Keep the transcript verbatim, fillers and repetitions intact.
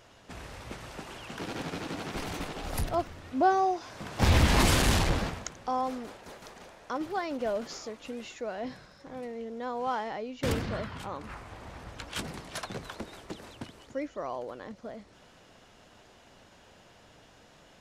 Oh, well, um, I'm playing Ghost Search and Destroy. I don't even know why. I usually play, um, free-for-all when I play.